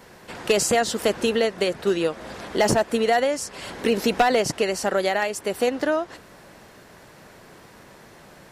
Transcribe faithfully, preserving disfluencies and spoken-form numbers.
que sean susceptibles de estudio. Las actividades principales que desarrollará este centro